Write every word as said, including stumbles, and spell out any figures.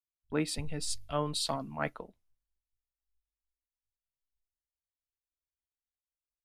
placing his own son Michael.